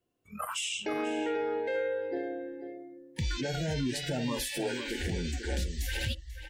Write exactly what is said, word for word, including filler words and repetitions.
La radio está más fuerte que nunca.